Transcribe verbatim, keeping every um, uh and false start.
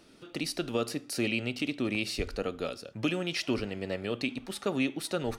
триста двадцать целей на территории сектора Газа. Были уничтожены минометы и пусковые установки